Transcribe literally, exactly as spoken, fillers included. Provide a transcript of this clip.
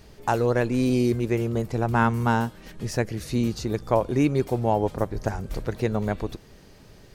Allora lì mi viene in mente la mamma, i sacrifici, le cose, lì mi commuovo proprio tanto perché non mi ha potuto